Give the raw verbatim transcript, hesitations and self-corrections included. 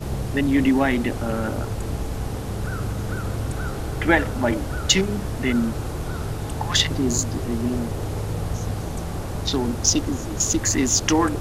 when you divide uh, twelve by two, then quotient is, you know, so six is, six is stored